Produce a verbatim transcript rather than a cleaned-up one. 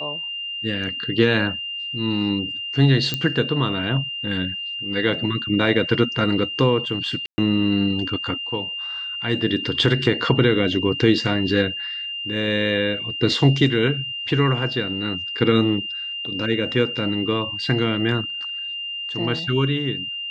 예, 그게, 음, 굉장히 슬플 때도 많아요. 예, 내가 그만큼 나이가 들었다는 것도 좀 슬픈 것 같고, 아이들이 또 저렇게 커버려가지고 더 이상 이제 내 어떤 손길을 필요로 하지 않는 그런 또 나이가 되었다는 거 생각하면 정말 네. 세월이